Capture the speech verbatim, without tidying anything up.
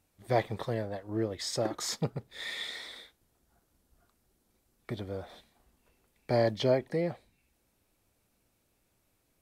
vacuum cleaner that really sucks. Bit of a bad joke there.